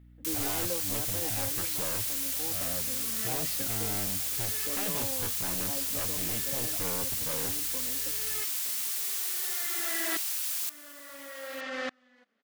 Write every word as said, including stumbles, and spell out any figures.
그리고 look at the episode of this um, private performance of the equal for the player.